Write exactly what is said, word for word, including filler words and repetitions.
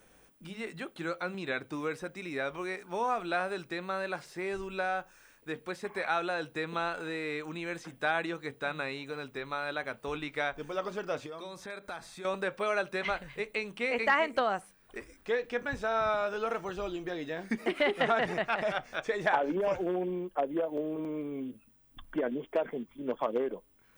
Guille, yo quiero admirar tu versatilidad, porque vos hablas del tema de la cédula, después se te habla del tema de universitarios que están ahí con el tema de la católica. Después la concertación. Concertación, después ahora el tema... ¿En, en qué? Estás en, en todas. ¿Qué, ¿Qué pensás de los refuerzos de Olimpia, Guille? Sí, había un había un pianista argentino, Fabero,